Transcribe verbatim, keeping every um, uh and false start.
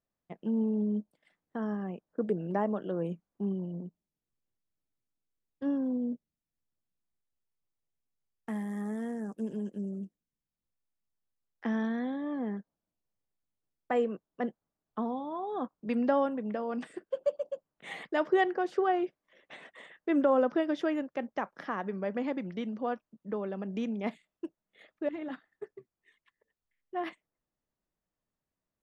อืม ใช่ คือบิ่มได้หมดเลย อืม อืม อา อือ ๆ ๆ อา ไป มัน อ๋อ บิ่มโดน บิ่มโดน แล้วเพื่อนก็ช่วย บิ่มโดน แล้วเพื่อนก็ช่วยกัน กันจับขาบิ่มไว้ไม่ให้บิ่มดิ้น เพราะว่าโดนแล้วมันดิ้นไง เพื่อให้เรา ใช่